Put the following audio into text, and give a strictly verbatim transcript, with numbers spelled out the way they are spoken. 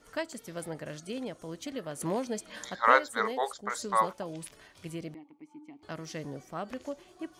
В качестве вознаграждения получили возможность отправиться на экскурсию в Златоуст, где ребята посетят оружейную фабрику и